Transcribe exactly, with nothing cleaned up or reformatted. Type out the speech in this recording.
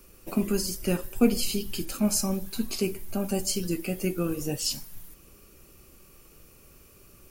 Un compositeur prolifique qui transcende toutes les tentatives de catégorisation.